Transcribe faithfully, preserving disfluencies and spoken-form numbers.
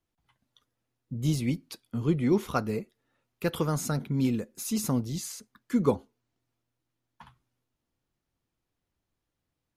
dix-huit rue du Haut-Fradet, quatre-vingt-cinq mille six cent dix Cugand